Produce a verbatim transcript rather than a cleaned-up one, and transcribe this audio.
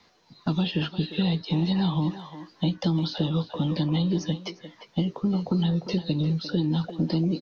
Abajijwe ibyo yagenderaho ahitamo umusore bakundana yagize ati “Ariko nubwo ntabiteganya umusore nakunda ni